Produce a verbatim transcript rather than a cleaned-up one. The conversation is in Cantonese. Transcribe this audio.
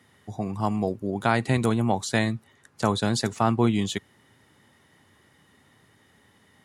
紅磡蕪湖街聽到音樂聲就想食返杯軟雪